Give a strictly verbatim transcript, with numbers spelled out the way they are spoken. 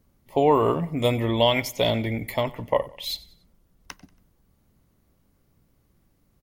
Poorer than their long-standing counterparts.